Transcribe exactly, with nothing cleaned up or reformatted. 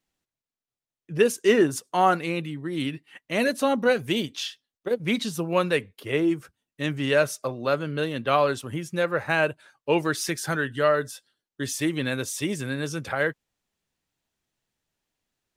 this is on Andy Reid, and it's on Brett Veach. Brett Veach is the one that gave M V S eleven million dollars when he's never had over six hundred yards receiving in a season in his entire